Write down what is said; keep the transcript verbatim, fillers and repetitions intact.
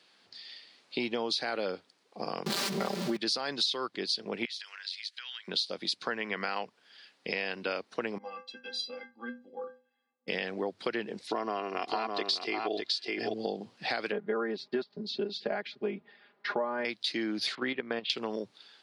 He knows how to, um, well, we designed the circuits, and what he's doing is he's building this stuff. He's printing them out and uh, putting them onto this uh, grid board. And we'll put it in front on an optics on an table, optics table, and we'll have it at various distances to actually try to three-dimensional